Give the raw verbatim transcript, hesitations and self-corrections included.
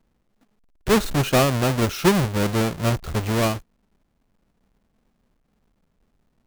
Tu słyszałem nagle szum wody nadchodziła